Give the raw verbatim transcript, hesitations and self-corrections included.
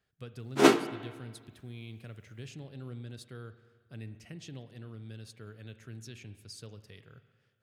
but delineates the difference between kind of a traditional interim minister, an intentional interim minister, and a transition facilitator.